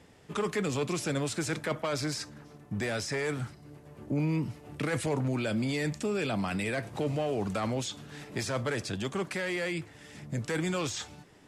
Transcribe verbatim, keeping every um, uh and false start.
Creo que nosotros tenemos que ser capaces de hacer un reformulamiento de la manera como abordamos esas brechas. Yo creo que ahí hay, en términos